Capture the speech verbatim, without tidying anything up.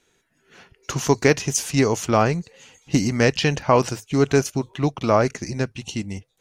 To forget his fear of flying, he imagined how the stewardess would look like in a bikini.